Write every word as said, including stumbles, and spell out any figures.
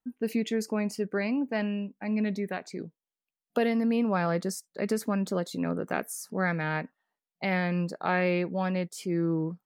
the future is going to bring, then I'm going to do that too. But in the meanwhile, I just I just wanted to let you know that that's where I'm at. And I wanted to